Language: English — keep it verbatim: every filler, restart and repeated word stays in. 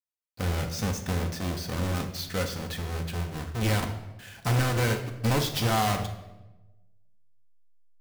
uh, since then too, so I'm not stressing too much over it. Yeah. I know that most jobs